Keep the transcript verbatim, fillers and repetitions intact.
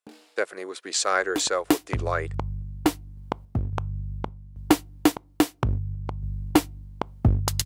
Stephanie was beside herself with delight.